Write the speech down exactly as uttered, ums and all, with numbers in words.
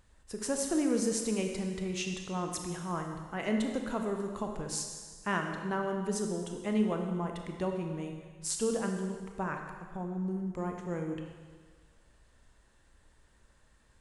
Successfully resisting a temptation to glance behind, I entered the cover of the coppice, and, now invisible to anyone who might be dogging me, stood and looked back upon the moon-bright road.